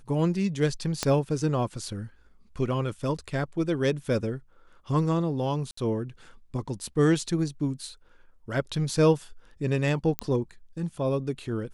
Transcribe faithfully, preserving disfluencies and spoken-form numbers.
Gondy dressed himself as an officer, put on a felt cap with a red feather, hung on a long sword, buckled spurs to his boots, wrapped himself in an ample cloak, and followed the curate.